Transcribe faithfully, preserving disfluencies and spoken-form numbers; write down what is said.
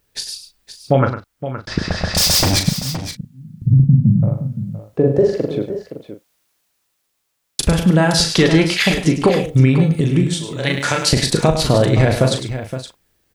Moment, moment. Det er deskriptivt. Spørgsmålet er, så giver det ikke rigtig god mening i lyset af den kontekst, det optræder i her først.